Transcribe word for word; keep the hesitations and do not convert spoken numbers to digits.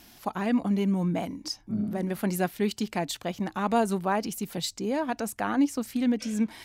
vor allem um den Moment, mhm. wenn wir von dieser Flüchtigkeit sprechen. Aber soweit ich Sie verstehe, hat das gar nicht so viel mit diesem